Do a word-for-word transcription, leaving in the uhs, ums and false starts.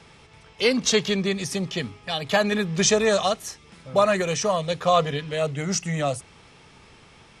En çekindiğin isim kim? Yani kendini dışarıya at. Evet. Bana göre şu anda K bir'in veya dövüş dünyası